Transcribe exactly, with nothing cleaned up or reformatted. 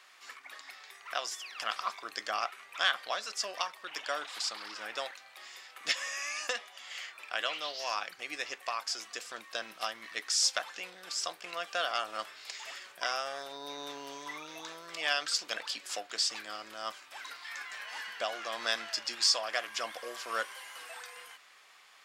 That was kind of awkward to guard. Ah, why is it so awkward to guard for some reason? I don't... I don't know why. Maybe the hitbox is different than I'm expecting or something like that. I don't know. Um, yeah, I'm still gonna keep focusing on uh, Beldum, and to do so I gotta jump over it.